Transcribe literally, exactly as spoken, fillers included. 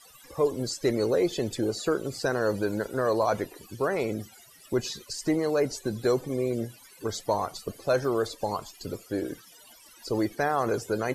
potent stimulation to a certain center of the neurologic brain, which stimulates the dopamine response, the pleasure response to the food. So we found as the